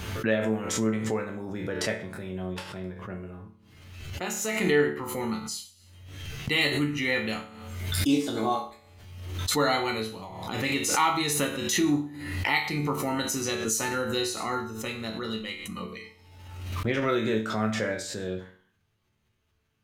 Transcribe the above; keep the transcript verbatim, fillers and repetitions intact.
that everyone's rooting for in the movie, but technically, you know, he's playing the criminal. Best secondary performance. Dan, who did you have down? Ethan Hawke. That's where I went as well. I think it's obvious that the two acting performances at the center of this are the thing that really make the movie. Made a really good contrast to